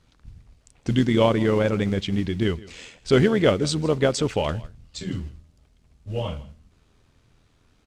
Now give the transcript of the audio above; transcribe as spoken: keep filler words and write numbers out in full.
to do the audio editing that you need to do. So here we go. This is what I've got so far. Two, one.